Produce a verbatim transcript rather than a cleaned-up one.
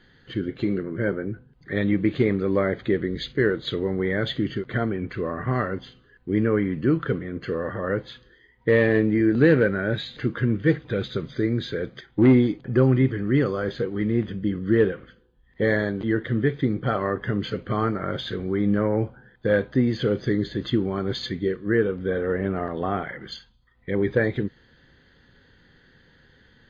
to the kingdom of heaven, and you became the life-giving Spirit. So when we ask you to come into our hearts, we know you do come into our hearts, and you live in us to convict us of things that we don't even realize that we need to be rid of. And your convicting power comes upon us, and we know that these are things that you want us to get rid of that are in our lives. And we thank Him.